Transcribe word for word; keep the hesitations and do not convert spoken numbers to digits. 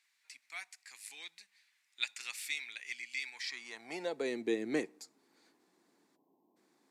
טיפת כבוד לטרפים, לאלילים, או שיאמינה בהם באמת.